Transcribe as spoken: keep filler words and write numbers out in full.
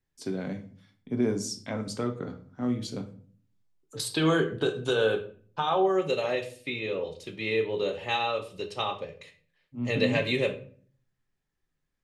today. It is Adam Stoker. How are you, sir? Stuart, the the power that I feel to be able to have the topic and to Mm-hmm. have you have